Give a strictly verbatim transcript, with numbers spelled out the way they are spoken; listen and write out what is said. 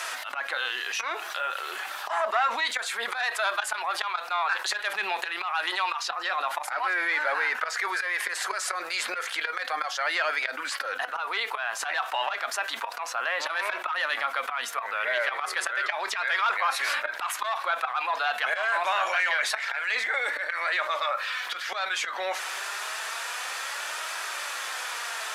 Bah que... Je, hum euh, oh bah oui, que je suis bête, bah ça me revient maintenant. J'étais venu de Montélimar à Avignon en marche arrière, alors forcément... Ah oui, oui, bah oui, parce que vous avez fait soixante-dix-neuf kilomètres en marche arrière avec un douze tonnes. Eh bah oui, quoi, ça a l'air pas vrai comme ça, puis pourtant ça l'est. J'avais fait le pari avec un copain, histoire de lui faire parce que c'était qu'un routier intégral, quoi. Par sport, quoi, par amour de la performance. Bah voyons, mais ça crève les yeux, voyons. Toutefois, monsieur Conf...